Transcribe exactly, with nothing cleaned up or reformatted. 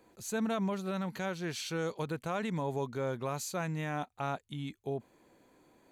Semra, možda da nam kažeš o detaljima ovog glasanja, a i o